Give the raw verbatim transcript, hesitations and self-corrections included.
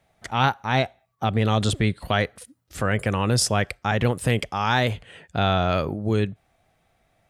I, I, I mean, I'll just be quite frank and honest. Like, I don't think I uh, would